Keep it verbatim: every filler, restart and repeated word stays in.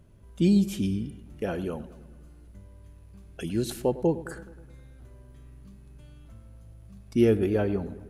第一题要用 a useful book， 第二个要用